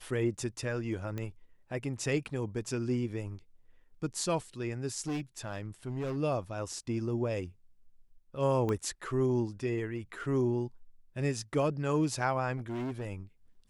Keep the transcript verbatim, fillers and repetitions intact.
Afraid to tell you, honey, I can take no bitter leaving, but softly in the sleep time from your love I'll steal away. Oh, it's cruel, dearie, cruel, and it's God knows how I'm grieving.